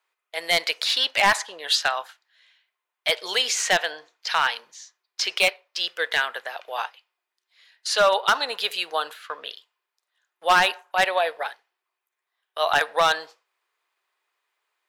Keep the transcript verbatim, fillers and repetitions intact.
And then to keep asking yourself at least seven times to get deeper down to that why. So I'm going to give you one for me. Why, why do I run? Well, I run